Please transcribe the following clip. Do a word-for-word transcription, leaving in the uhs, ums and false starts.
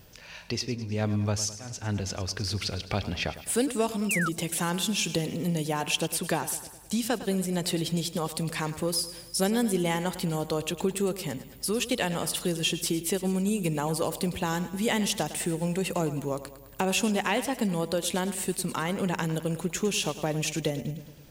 Deswegen, wir haben was ganz anderes ausgesucht als Partnerschaft. Fünf Wochen sind die texanischen Studenten in der Jadestadt zu Gast. Die verbringen sie natürlich nicht nur auf dem Campus, sondern sie lernen auch die norddeutsche Kultur kennen. So steht eine ostfriesische Teezeremonie genauso auf dem Plan wie eine Stadtführung durch Oldenburg. Aber schon der Alltag in Norddeutschland führt zum einen oder anderen Kulturschock bei den Studenten.